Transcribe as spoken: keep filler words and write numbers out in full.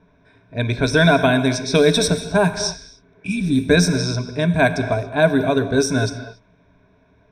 And because they're not buying things, so it just affects E V business is impacted by every other business.